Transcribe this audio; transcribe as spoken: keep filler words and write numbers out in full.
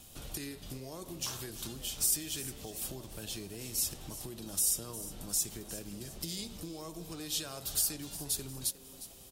ter um órgão de juventude, seja ele qual for, uma gerência, uma coordenação, uma secretaria, e um órgão colegiado, que seria o Conselho Municipal.